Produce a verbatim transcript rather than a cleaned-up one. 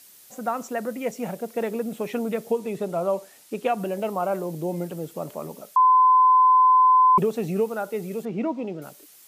सदान celebrity ऐसी हरकत करे, अगले दिन सोशल मीडिया खोलते ही उसे अंदाजा हो कि क्या ब्लेंडर मारा, लोग दो मिनट में इसको अनफॉलो कर। हीरो से जीरो बनाते, जीरो से हीरो क्यों नहीं बनाते?